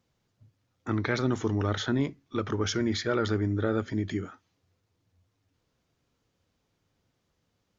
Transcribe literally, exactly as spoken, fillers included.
En cas de no formular-se-n'hi, l'aprovació inicial esdevindrà definitiva.